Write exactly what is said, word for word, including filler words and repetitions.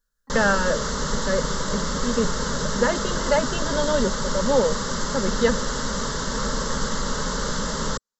じゃあ、ライティング、ライティングの能力とかも多分飛躍